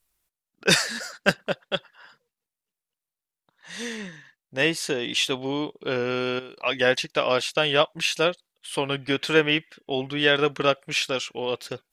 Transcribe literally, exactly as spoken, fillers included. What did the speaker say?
Neyse işte bu eee, a- gerçekten ağaçtan yapmışlar. Sonra götüremeyip olduğu yerde bırakmışlar o atı.